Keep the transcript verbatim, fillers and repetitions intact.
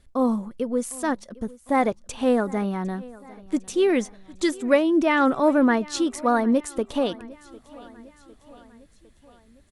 Oh, it was such a pathetic tale, Diana. The tears just rained down over my cheeks while I mixed the cake.